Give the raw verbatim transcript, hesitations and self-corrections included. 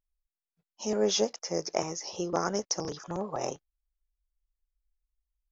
He rejected as he wanted to leave Norway.